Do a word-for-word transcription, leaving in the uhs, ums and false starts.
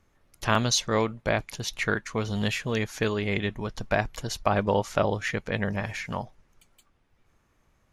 Thomas Road Baptist Church was initially affiliated with the Baptist Bible Fellowship International.